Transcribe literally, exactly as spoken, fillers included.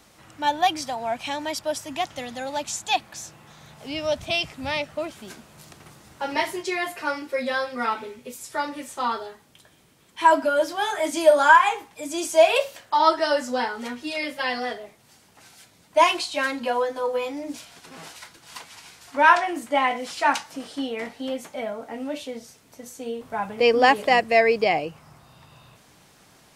My legs don't work. How am I supposed to get there? They're like sticks. We will take my horsey. A messenger has come for young Robin. It's from his father. How goes well? Is he alive? Is he safe? All goes well. Now here is thy letter. Thanks, John. Go in the wind. Robin's dad is shocked to hear he is ill and wishes to see Robin. They left that very day.